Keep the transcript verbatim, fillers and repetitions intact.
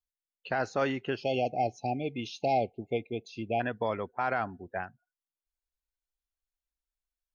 کسایی که شاید از همه بیشتر تو فکر چیدن بال و پرم بودن.